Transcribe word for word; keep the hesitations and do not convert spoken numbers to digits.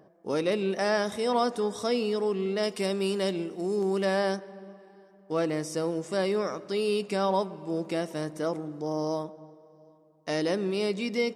وللآخرة خير لك من الأولى ولسوف يعطيك ربك فترضى ألم يجدك